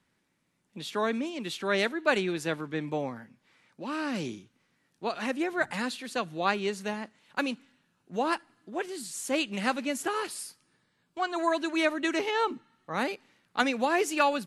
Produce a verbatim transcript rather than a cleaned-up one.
And destroy me and destroy everybody who has ever been born. Why? Well, have you ever asked yourself, why is that? I mean, what, what does Satan have against us? What in the world did we ever do to him, right? I mean, why is he always